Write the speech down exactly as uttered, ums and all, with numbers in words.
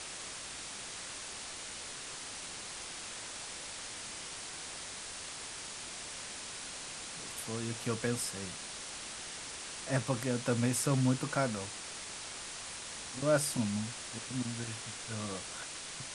Foi o que eu pensei. É porque eu também sou muito cagão. Eu assumo. Eu não deixo. Eu